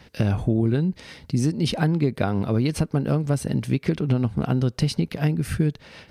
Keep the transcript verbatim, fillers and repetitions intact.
äh, holen. Die sind nicht angegangen, aber jetzt hat man irgendwas entwickelt oder noch eine andere Technik eingeführt,